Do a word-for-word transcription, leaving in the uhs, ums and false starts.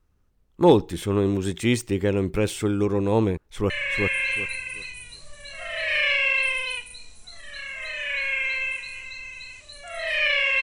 Molti sono i musicisti che hanno impresso il loro nome sulla... sulla, sulla...